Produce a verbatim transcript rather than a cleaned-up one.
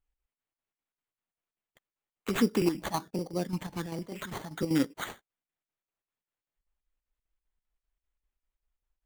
És utilitzat pel govern federal dels Estats Units.